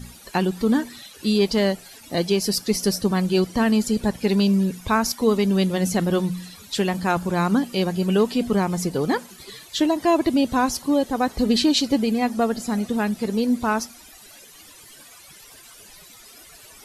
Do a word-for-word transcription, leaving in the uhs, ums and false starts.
අලුත් වුණා. ඊයට ජේසුස් ක්‍රිස්තුස් තුමන්ගේ උත්ථානය සිහිපත් කරමින් පාස්කුව වෙනුවෙන් වන සැමරුම් ශ්‍රී ලංකාව පුරාම ඒ වගේම ලෝකයේ පුරාම සිදු වුණා. ශ්‍රී ලංකාවට මේ පාස්කුව තවත් විශේෂිත දිනයක් බවට සනිටුහන් කරමින් පාස්